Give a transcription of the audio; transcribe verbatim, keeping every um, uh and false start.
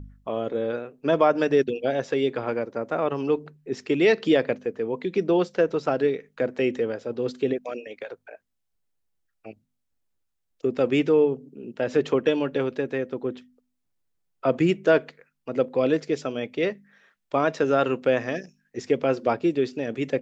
और अ, मैं बाद में दे दूंगा, ऐसा ये कहा करता था। और हम लोग इसके लिए किया करते थे वो, क्योंकि दोस्त है तो सारे करते ही थे वैसा, दोस्त के लिए कौन नहीं करता है। हाँ, तो तभी तो पैसे छोटे मोटे होते थे तो कुछ। अभी तक मतलब कॉलेज के समय के पांच हजार रुपए हैं इसके पास बाकी, जो इसने अभी तक